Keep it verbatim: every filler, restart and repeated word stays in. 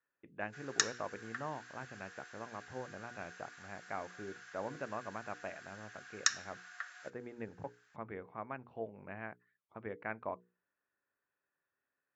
ผิดดังที่ระบุไว้ต่อไปนี้นอกราชอาณาจักรจะต้องรับโทษในราชอาณาจักรนะฮะกล่าวคือแต่ว่ามันจะน้อยกว่ามาตราแปดนะเราสังเกตนะครับก็จะมีหนึ่งพวกความผิดความมั่นคงนะฮะความผิดการก่อ